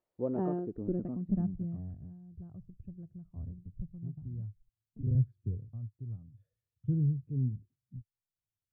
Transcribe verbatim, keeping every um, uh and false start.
Vuonna kaksituhattakaksikymmentäkaksi dla osób przewlekle chorych do przechowywania. Jak wspierać? Przede wszystkim